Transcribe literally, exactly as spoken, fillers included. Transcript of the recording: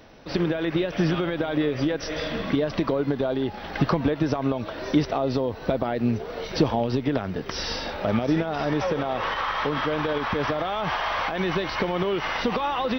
Die Medaille, die erste Silbermedaille, jetzt die erste Goldmedaille. Die komplette Sammlung ist also bei beiden zu Hause gelandet. Bei Marina Anistena und Gwendal Pesara eine sechs Komma null. Sogar aus